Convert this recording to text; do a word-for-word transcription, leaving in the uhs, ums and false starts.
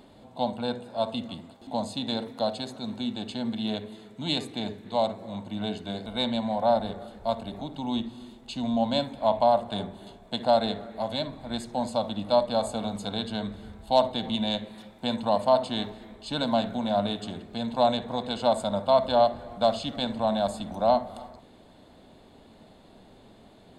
complet atipic. Consider că acest întâi decembrie nu este doar un prilej de rememorare a trecutului, ci un moment aparte pe care avem responsabilitatea să-l înțelegem foarte bine pentru a face cele mai bune alegeri, pentru a ne proteja sănătatea, dar și pentru a ne asigura